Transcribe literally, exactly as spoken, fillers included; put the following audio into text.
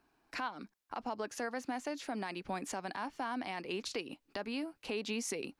com. A public service message from ninety point seven F M and H D, W K G C.